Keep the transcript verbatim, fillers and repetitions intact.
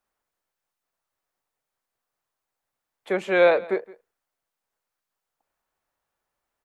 就是比